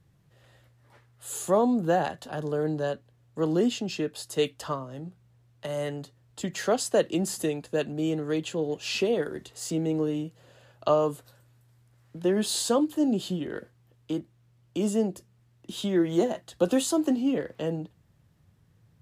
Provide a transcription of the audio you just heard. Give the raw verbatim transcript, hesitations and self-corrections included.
From that, I learned that relationships take time, and to trust that instinct that me and Rachel shared, seemingly, of there's something here. It isn't here yet, but there's something here, and